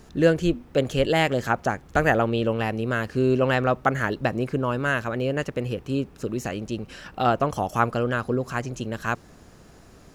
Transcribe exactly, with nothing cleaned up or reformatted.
เรื่องที่เป็นเคสแรกเลยครับจากตั้งแต่เรามีโรงแรมนี้มาคือโรงแรมเราปัญหาแบบนี้คือน้อยมากครับอันนี้น่าจะเป็นเหตุที่สุดวิสัยจริงๆเอ่อต้องขอความกรุณาคุณลูกค้าจริงๆนะครับ